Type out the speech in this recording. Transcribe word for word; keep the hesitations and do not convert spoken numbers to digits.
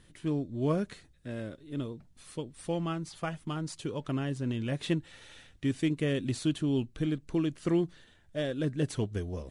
It will work, uh, you know, for four months, five months to organize an election. Do you think uh, Lesotho will pull it, pull it through? Uh, let, let's hope they will.